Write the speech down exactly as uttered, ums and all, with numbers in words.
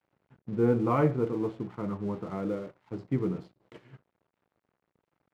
the life that Allah subhanahu wa ta'ala has given us.